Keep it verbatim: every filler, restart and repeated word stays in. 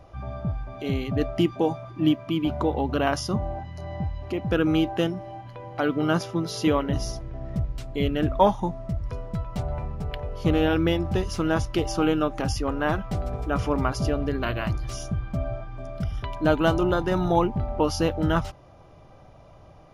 eh, de tipo lipídico o graso que permiten algunas funciones en el ojo. Generalmente son las que suelen ocasionar la formación de lagañas. La glándula de Moll posee una